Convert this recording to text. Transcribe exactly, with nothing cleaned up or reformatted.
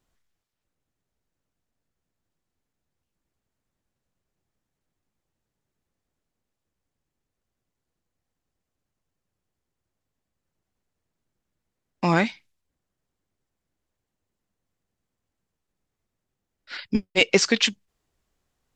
Ouais. Mais est-ce que tu